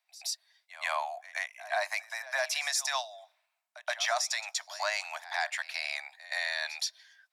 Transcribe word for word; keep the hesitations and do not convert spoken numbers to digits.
you know, I think that, that team is still adjusting to playing with Patrick Kane, and